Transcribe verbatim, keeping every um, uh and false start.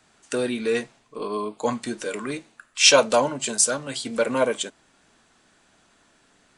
stările uh, computerului. Shutdown-ul ce înseamnă? Hibernarea ce